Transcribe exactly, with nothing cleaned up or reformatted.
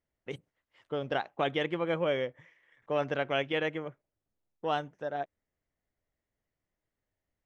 Contra cualquier equipo que juegue. Contra cualquier equipo. Contra